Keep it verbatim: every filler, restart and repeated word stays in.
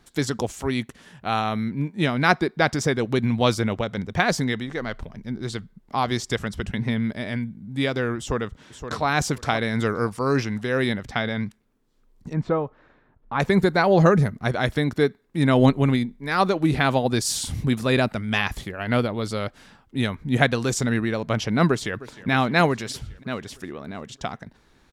physical freak. Um, you know, not that not to say that Witten wasn't a weapon in the passing game, but you get my point. And there's an obvious difference between him and the other sort of sort of class of tight ends or, or version, variant of tight end. And so I think that that will hurt him. I, I think that, you know, when, when we, now that we have all this, we've laid out the math here. I know that was a, you know, you had to listen to me read a bunch of numbers here. Now, now we're just, now we're just freewheeling. Now we're just talking.